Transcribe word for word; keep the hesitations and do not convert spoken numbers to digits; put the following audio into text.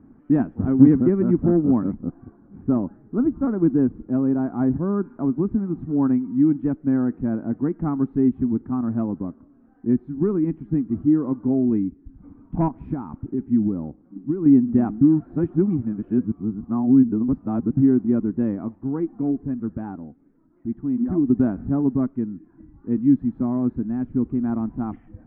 Yes, I, we have given you full warning. So let me start it with this, Elliot. I, I heard, I was listening this morning, you and Jeff Merrick had a great conversation with Connor Hellebuyck. It's really interesting to hear a goalie talk shop, if you will, really in depth. This is not here the other day. A great goaltender battle between two of the best. Hellebuyck and, and U C Saros, and Nashville came out on top.